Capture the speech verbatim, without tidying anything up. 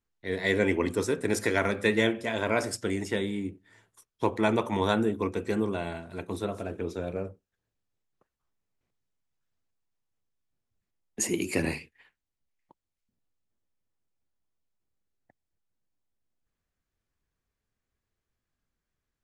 Eh, eran igualitos, ¿eh? Tenías que agarrarte, ya, ya agarras experiencia ahí soplando, acomodando y golpeteando la, la consola para que los agarrara. Sí, caray.